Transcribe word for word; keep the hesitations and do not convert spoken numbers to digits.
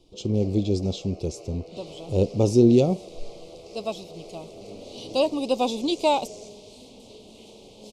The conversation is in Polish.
Zobaczymy, jak wyjdzie z naszym testem. Dobrze. Bazylia? Do warzywnika. To jak mówię, do warzywnika.